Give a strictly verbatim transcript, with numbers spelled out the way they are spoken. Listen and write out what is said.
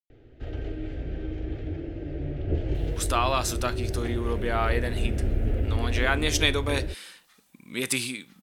Stále sú takí, ktorí urobia jeden hit. No lenže ja v dnešnej dobe je tých